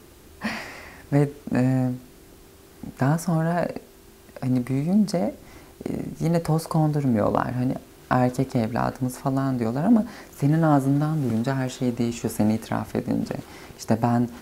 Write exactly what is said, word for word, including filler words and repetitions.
Ve e, daha sonra hani büyüyünce e, yine toz kondurmuyorlar. Hani erkek evladımız falan diyorlar ama senin ağzından duyunca her şey değişiyor seni itiraf edince. İşte ben